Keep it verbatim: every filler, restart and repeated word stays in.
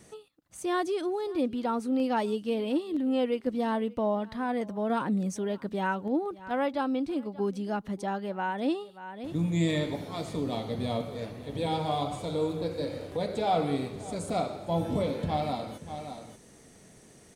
ဆရာကြီးဦးဝင်းတင်ပြည်ထောင်စုနေ့ကရေးခဲ့တဲ့လူငယ်တွေကဗျာတွေပေါ်ထားတဲ့သဘောထားအမြင်ဆိုတဲ့ကဗျာကိုဒါရိုက်တာမင်းထင်ကိုကိုကြီးကဖတ်ကြားခဲ့ပါတယ်လူငယ်ဘဝဆိုတာကဗျာပဲကဗျာဟာစလုံးတက်တက်ဝက်ကြတွေဆက်ဆက်ပေါက်ဖွဲ့ထားတာ